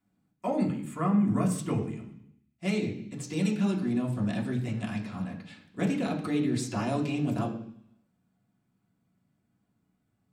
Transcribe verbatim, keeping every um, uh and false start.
Only from Rust-Oleum. Hey, it's Danny Pellegrino from Everything Iconic. Ready to upgrade your style game without